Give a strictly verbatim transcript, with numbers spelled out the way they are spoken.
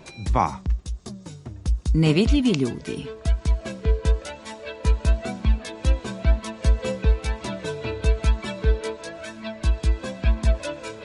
dva. Nevidljivi ljudi.